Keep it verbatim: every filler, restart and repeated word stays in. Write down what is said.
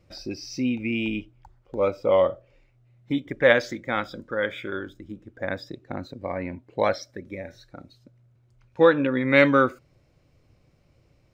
is C V plus R. Heat capacity, constant pressure is the heat capacity, constant volume, plus the gas constant. Important to remember